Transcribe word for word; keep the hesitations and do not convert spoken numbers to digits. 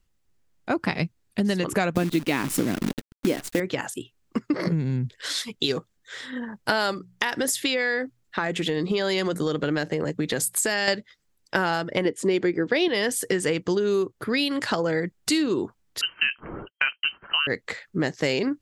Okay. And then so, it's got a bunch of gas around it. Yes, very gassy. mm. Ew. Um, atmosphere, hydrogen and helium with a little bit of methane, like we just said. Um, and its neighbor Uranus is a blue-green color due to methane.